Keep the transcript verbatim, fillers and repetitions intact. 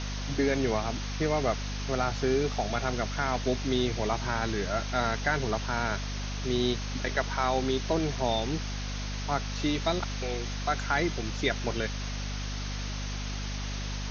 เดือนอยู่อะครับที่ว่าแบบเวลาซื้อของมาทำกับข้าวปุ๊บมีโหระพาเหลืออ่าก้านโหระพามีใบกะเพรามีต้นหอมผักชีฝรั่งตะไคร้ผมเสียบหมดเลย